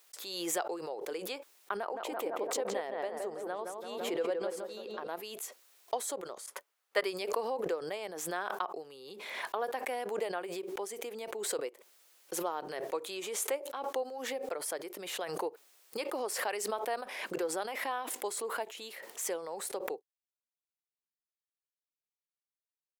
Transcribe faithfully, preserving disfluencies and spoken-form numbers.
Chtí zaujmout lidi a naučit je potřebné penzum znalostí či dovedností a navíc osobnost, tedy někoho, kdo nejen zná a umí, ale také bude na lidi pozitivně působit. Zvládne potížisty a pomůže prosadit myšlenku. Někoho s charizmatem, kdo zanechá v posluchačích silnou stopu.